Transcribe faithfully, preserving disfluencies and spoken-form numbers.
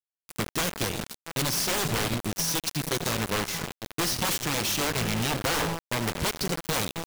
for decades and is celebrating its sixty-fifth anniversary. This history is shared in a new book, From the Pit to the Plate,